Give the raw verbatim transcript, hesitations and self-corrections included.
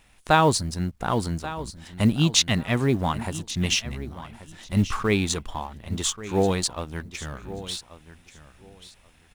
thousands and thousands of them, and each and every one has its mission in life, and preys upon and destroys other germs.